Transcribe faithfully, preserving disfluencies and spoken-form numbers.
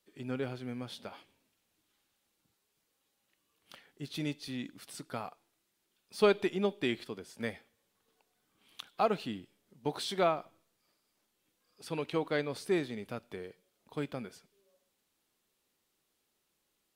祈り始めました。いちにちふつかそうやって祈っていくとですね、ある日牧師がその教会のステージに立ってこう言ったんです。